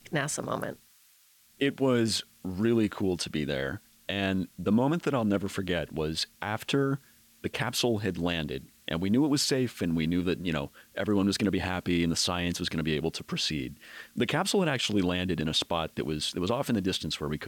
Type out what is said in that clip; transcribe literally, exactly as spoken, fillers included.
NASA moment? It was really cool to be there. And the moment that I'll never forget was after the capsule had landed and we knew it was safe and we knew that, you know, everyone was going to be happy and the science was going to be able to proceed. The capsule had actually landed in a spot that was, that was off in the distance where we